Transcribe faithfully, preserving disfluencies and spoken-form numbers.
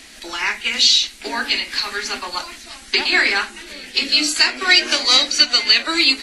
blackish fork and it covers up a lot big area. If you separate the lobes of the liver, you